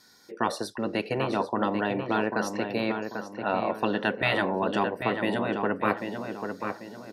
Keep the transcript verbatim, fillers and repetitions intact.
প্রসেসগুলো দেখে নিই। যখন আমরা এমপ্লয়ারের কাছ থেকে অফার লেটার পেয়ে যাবো বা জব অফার পেয়ে যাবো, এরপরে